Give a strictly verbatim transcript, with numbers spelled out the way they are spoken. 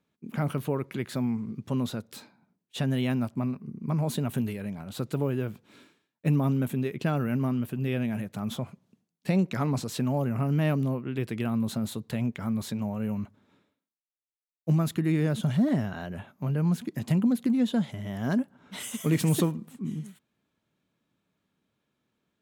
kanske folk liksom på något sätt känner igen att man, man har sina funderingar. Så att det var ju det, en man med funderingar, Clary, en man med funderingar heter han. Så tänker han massa scenarion. Han är med om något lite grann och sen så tänker han några scenarion. Om man skulle göra så här. Och man skulle, tänk om man skulle göra så här. Och liksom så...